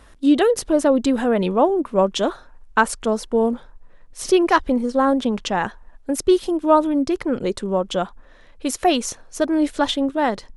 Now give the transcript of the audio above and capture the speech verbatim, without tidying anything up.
"You don't suppose I would do her any wrong, Roger?" asked Osborne, sitting up in his lounging chair and speaking rather indignantly to Roger, his face suddenly flushing red.